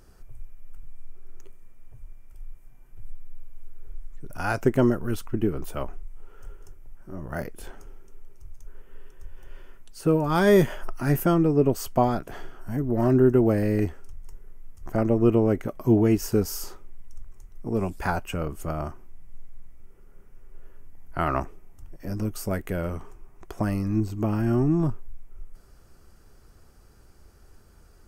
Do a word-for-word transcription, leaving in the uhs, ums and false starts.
I think I'm at risk for doing so. All right. So I I found a little spot. I wandered away, found a little like oasis, a little patch of uh, I don't know. It looks like a plains biome.